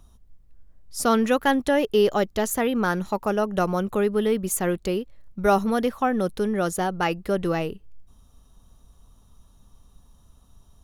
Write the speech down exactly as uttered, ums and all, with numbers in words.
চন্দ্ৰকান্তই এই অত্যাচাৰী মানসকলক দমন কৰিবলৈ বিচাৰোঁতেই ব্ৰহ্মদেশৰ নতুন ৰজা বাগ্যদোৱাই